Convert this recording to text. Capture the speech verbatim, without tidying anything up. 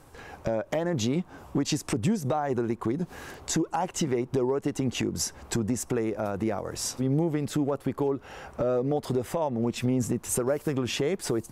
uh, energy which is produced by the liquid to activate the rotating cubes to display uh, the hours. We move into what we call uh, montre de forme, which means it's a rectangle shape, so it's